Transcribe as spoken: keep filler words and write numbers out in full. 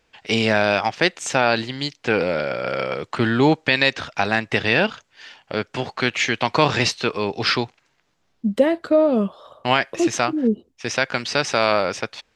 Et euh, en fait, ça limite euh, que l'eau pénètre à l'intérieur euh, pour que tu, ton corps reste au, au chaud. D'accord. Ouais, c'est Ok. ça. C'est ça, comme ça, ça, ça te